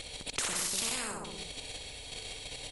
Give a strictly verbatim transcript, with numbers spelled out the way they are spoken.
It was down.